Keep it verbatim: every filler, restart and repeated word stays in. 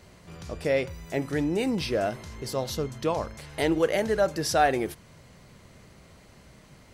Okay, and Greninja is also dark. And what ended up deciding it